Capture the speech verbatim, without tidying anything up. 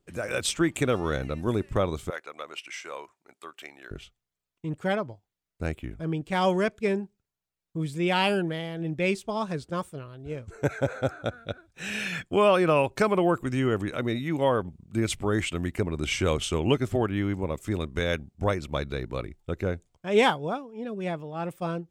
that, that streak can never end. I'm really proud of the fact I've not missed a show in thirteen years. Incredible. Thank you. I mean, Cal Ripken, who's the Iron Man in baseball, has nothing on you. Well, you know, coming to work with you every, I mean, you are the inspiration of me coming to the show. So looking forward to you even when I'm feeling bad. Brightens my day, buddy. Okay? Uh, yeah, well, you know, we have a lot of fun.